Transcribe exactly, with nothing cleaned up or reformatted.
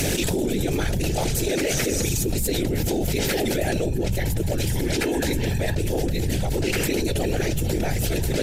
You cool and you might be auntie and next in me, so we say you're involved in. You better know what gangster police you rolling. Better be holding. I put it in your tongue and I keep you like expensive.